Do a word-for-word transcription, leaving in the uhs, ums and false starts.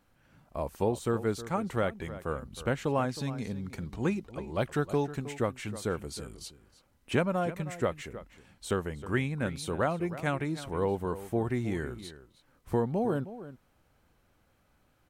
a full-service contracting firm specializing in complete electrical construction services. Gemini Construction, serving Greene and surrounding counties for over forty years. For more information,